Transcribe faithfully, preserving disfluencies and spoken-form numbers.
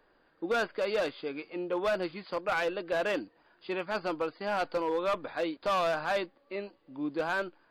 ugaaska ayaa sheegay in dhawaan heshiis hordhac ay la gaareen Shariif Xasan balse haatan uga baxay taa ahayd in guud ahaan